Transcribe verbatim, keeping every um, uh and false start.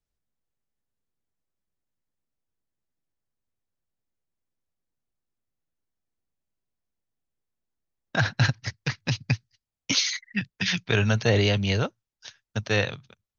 Pero no te daría miedo, no te,